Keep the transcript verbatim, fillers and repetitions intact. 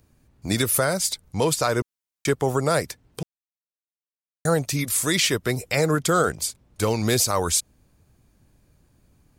Need it fast? Most items ship overnight. Guaranteed free shipping and returns. Don't miss our